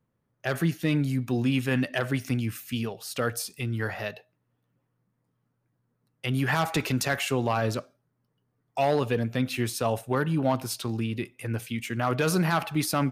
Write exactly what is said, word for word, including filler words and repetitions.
Everything you believe in, everything you feel starts in your head. And you have to contextualize all of it and think to yourself, where do you want this to lead in the future? Now, it doesn't have to be some